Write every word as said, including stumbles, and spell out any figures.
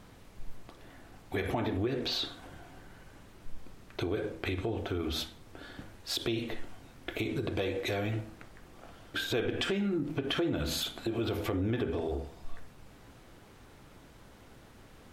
We appointed whips to whip people, to speak, to keep the debate going. So between between us, it was a formidable